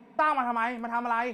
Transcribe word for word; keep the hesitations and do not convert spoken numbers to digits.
ตั้งมาทำไมมาทำอะไร